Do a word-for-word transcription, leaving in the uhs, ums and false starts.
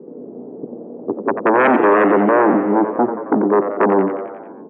Фестиваль «Вода» две тысячи двадцать один.